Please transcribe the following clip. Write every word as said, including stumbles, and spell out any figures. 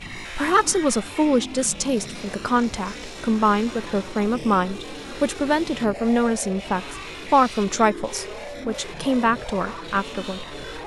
Perhaps it was a foolish distaste for the contact, combined with her frame of mind, which prevented her from noticing facts far from trifles, which came back to her afterward.